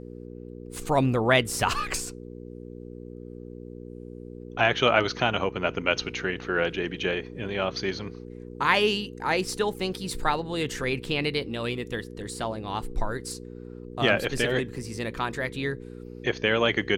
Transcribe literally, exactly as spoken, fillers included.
from the Red Sox. I actually, I was kind of hoping that the Mets would trade for uh, J B J in the offseason. I I still think he's probably a trade candidate, knowing that they're they're selling off parts, um, yeah, specifically because he's in a contract year. If they're like a good